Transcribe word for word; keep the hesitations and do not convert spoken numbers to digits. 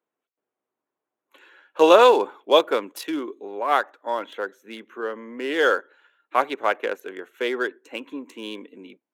Hello, welcome to Locked On Sharks, the premier hockey podcast of your favorite tanking team in the